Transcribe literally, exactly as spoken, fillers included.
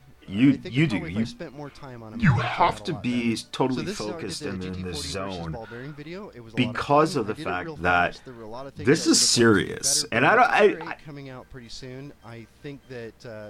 You you do. You spent more time on you have to be then. totally so focused and in the zone because of, of the fact that this is serious. And I don't. I, I coming out pretty soon. I think that uh,